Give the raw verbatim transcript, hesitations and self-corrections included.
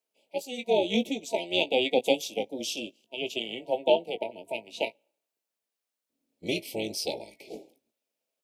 它是一个 YouTube 上面的一个真实的故事，那就请云童工可以帮忙放一下。Meet friends alike.